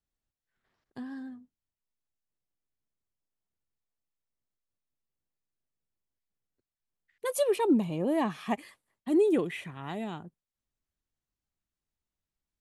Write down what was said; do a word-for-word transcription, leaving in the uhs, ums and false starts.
啊，那基本上没了呀，还还能有啥呀？